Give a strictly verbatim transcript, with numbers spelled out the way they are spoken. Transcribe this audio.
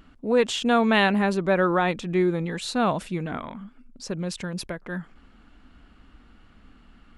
"Which no man has a better right to do than yourself, you know," said Mister Inspector.